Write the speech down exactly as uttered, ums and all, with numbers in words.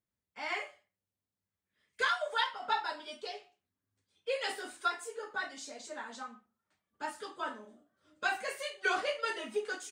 Hein? Quand vous voyez papa Bamileke, il ne se fatigue pas de chercher l'argent. Parce que quoi non? Parce que si le rythme de vie que tu